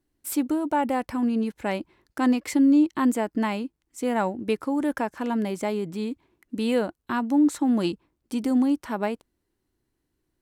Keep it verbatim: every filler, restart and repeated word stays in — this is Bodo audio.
गासिबो बादा थावनिनिफ्राय कनेक्शननि आनजाद नाय जेराव बेखौ रोखा खालामनाय जायो दि बेयो आबुं समै दिदोमै थाबाय थायो।